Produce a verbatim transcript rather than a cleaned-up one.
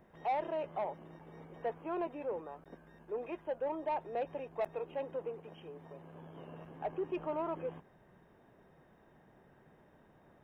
R O, stazione di Roma, lunghezza d'onda metri quattrocentoventicinque. A tutti coloro che